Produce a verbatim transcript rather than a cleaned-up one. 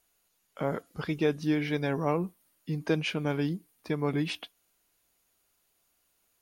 A brigadier general intentionally demolished